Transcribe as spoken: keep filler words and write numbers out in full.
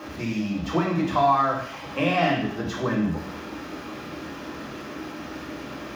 the twin guitar and the twin